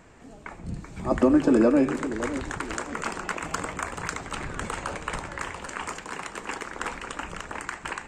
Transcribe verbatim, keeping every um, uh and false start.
आप दोनों चले जाओ ना, चले जाओ।